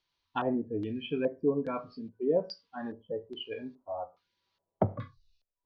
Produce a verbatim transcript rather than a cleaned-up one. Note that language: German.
Eine italienische Lektion gab es in Triest, eine tschechische in Prag.